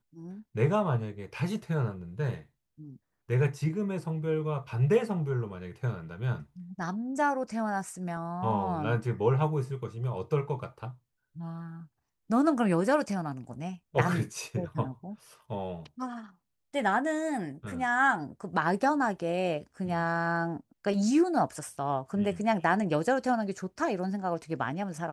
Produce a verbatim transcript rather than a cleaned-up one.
음, 내가 만약에 다시 태어났는데 음. 내가 지금의 성별과 반대의 성별로 만약에 태어난다면 남자로 어, 나는 태어났으면, 지금 뭘 하고 있을 것이며 어떨 것 같아? 아, 너는 그럼 여자로 태어나는 거네. 어, 남자로 그렇지. 어, 태어나고. 어, 아, 근데 나는 응, 그냥 그 막연하게 응, 그냥, 그러니까 이유는 없었어. 근데 응, 그냥 나는 여자로 태어난 게 좋다 이런 생각을 되게 많이 하면서